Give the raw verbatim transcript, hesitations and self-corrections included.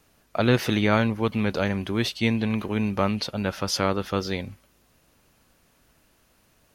Alle Filialen wurden mit einem durchgehenden grünen Band an der Fassade versehen.